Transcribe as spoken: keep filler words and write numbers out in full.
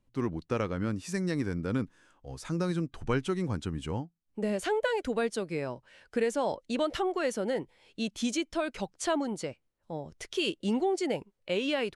속도를 못 따라가면 희생양이 된다는 어, 상당히 좀 도발적인 관점이죠. 네, 상당히 도발적이에요. 그래서 이번 탐구에서는 이 디지털 격차 문제, 어, 특히 인공지능, 에이아이